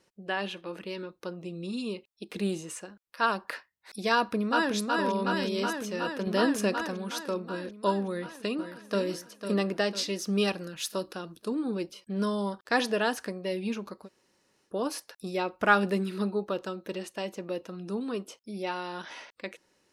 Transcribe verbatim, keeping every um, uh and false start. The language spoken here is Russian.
даже во время пандемии и кризиса. Как? Я понимаю, а, что понимаю, у меня понимаю, есть понимаю, тенденция понимаю, к тому, чтобы overthink, то есть иногда чрезмерно что-то обдумывать, но каждый раз, когда я вижу какой-то пост, я правда не могу потом перестать об этом думать, я как-то